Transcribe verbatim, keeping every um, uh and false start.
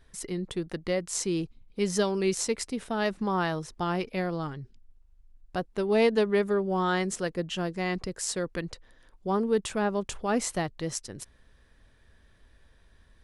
into the Dead Sea is only sixty-five miles by airline. But the way the river winds like a gigantic serpent, one would travel twice that distance.